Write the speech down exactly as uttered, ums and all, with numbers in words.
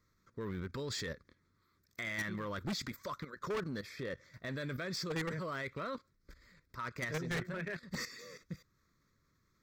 where we would bullshit. And we're like, we should be fucking recording this shit. And then eventually we're like, well, podcasting.